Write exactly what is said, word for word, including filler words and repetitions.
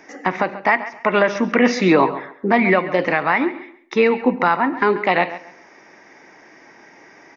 afectats per la supressió del lloc de treball que ocupaven amb caràcter